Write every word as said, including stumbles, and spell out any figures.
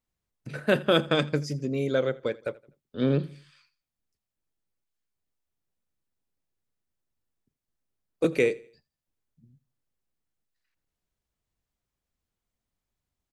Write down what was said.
Si tenéis la respuesta. Mm. Ok.